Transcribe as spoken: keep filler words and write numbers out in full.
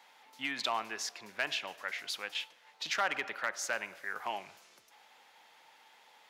used on this conventional pressure switch to try to get the correct setting for your home.